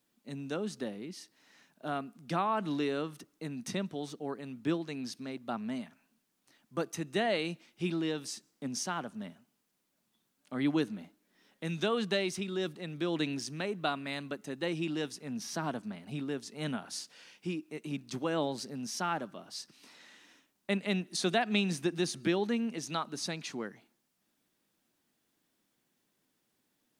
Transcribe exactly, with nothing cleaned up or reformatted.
In those days, um, God lived in temples or in buildings made by man. But today, he lives inside of man. Are you with me? In those days, he lived in buildings made by man, but today he lives inside of man. He lives in us. He, he dwells inside of us. And, and so that means that this building is not the sanctuary.